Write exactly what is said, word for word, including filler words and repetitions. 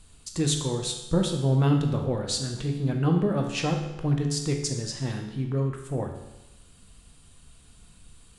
Discourse. Percival mounted the horse, and taking a number of sharp-pointed sticks in his hand, he rode forth.